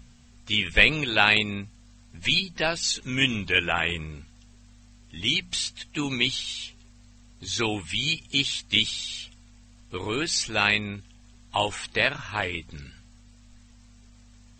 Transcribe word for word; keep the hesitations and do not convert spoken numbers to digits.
Die Wänglein wie das Mündelein, liebst du mich, so wie ich dich, Röslein auf der Heiden.